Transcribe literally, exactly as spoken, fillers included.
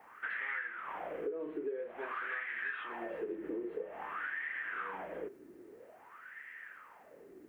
But also there has been some opposition in the city police office.